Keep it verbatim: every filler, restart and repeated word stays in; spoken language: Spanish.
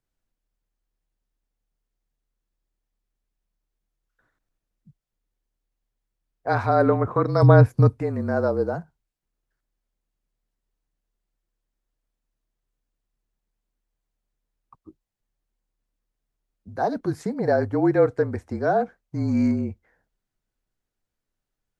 Ajá, a lo mejor nada más no tiene nada, ¿verdad? Dale, pues sí, mira, yo voy a ir ahorita a investigar y